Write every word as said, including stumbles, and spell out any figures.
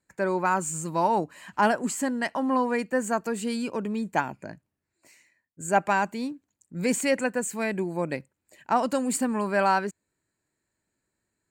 kterou vás zvou, ale už se neomlouvejte za to, že ji odmítáte. Za pátý, vysvětlete svoje důvody. A o tom už jsem mluvila.